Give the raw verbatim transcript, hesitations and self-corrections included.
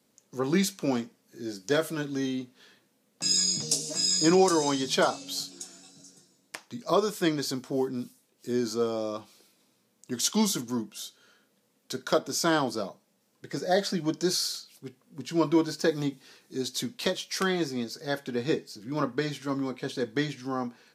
release point is definitely in order on your chops. The other thing that's important is uh, your exclusive groups to cut the sounds out. Because actually with this, with, what you want to do with this technique is to catch transients after the hits. If you want a bass drum, you want to catch that bass drum